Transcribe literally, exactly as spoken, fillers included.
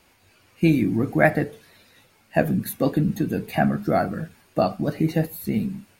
He regretted having spoken to the camera driver about what he had seen.